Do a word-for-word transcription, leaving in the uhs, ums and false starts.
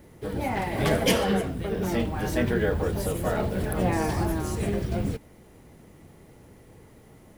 Yeah. yeah. The Saint The Saint George Airport's so far out there now. Yeah, I know.